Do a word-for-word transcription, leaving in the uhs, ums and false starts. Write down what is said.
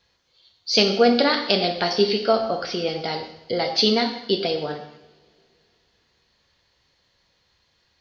Se encuentra en el Pacífico occidental: la China y Taiwán.